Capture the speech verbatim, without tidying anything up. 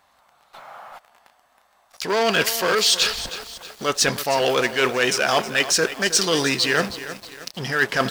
Throwing it first lets him follow it a good ways out, makes it makes it a little easier. And here he comes